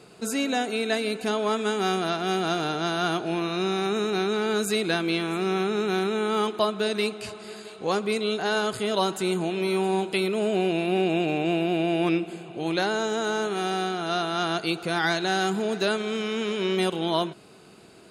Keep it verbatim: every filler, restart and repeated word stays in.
أنزل إليك وما أنزل من قبلك وبالآخرة هم يوقنون أولئك على هدى من ربهم